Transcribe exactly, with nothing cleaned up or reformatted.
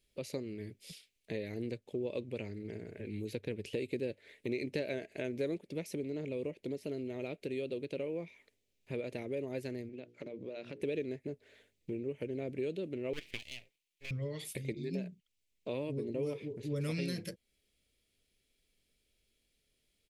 اصلا آه، عندك قوة أكبر عن آه، المذاكرة، بتلاقي كده. يعني أنت، آه، أنا زمان كنت بحسب إن أنا لو رحت مثلا أو لعبت رياضة وجيت أروح هبقى تعبان وعايز أنام. لا، أنا بقى خدت بالي إن إحنا بنروح نلعب رياضة بنروح نروح أكننا. فايقين. آه و... و... بنروح و... ونومنا مصحصحين.